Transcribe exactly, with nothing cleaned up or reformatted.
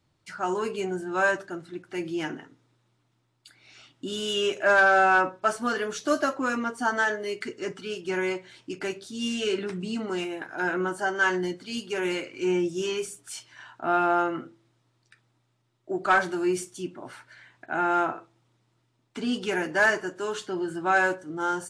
в психологии называют конфликтогены. И э, посмотрим, что такое эмоциональные триггеры и какие любимые эмоциональные триггеры есть э, у каждого из типов. Э, триггеры, да, это то, что вызывают у нас